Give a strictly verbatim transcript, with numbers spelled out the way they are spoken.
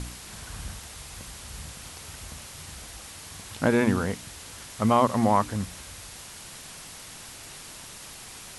At any rate, I'm out, I'm walking.